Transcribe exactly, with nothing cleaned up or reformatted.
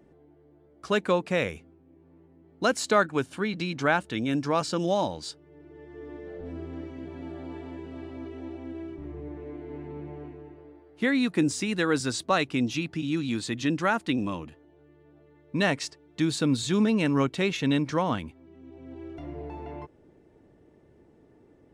Click OK. Let's start with three D drafting and draw some walls. Here you can see there is a spike in G P U usage in drafting mode. Next, do some zooming and rotation in drawing.